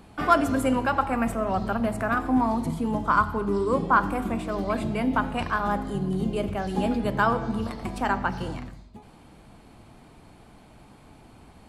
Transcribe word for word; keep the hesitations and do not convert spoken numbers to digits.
Aku habis bersihin muka pakai micellar water dan sekarang aku mau cuci muka aku dulu pakai facial wash dan pakai alat ini biar kalian juga tahu gimana cara pakainya.